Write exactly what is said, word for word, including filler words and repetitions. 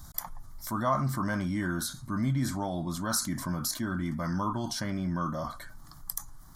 Forgotten for many years, Bromedes' role was rescued from obscurity by Myrtle Cheney Murdoch.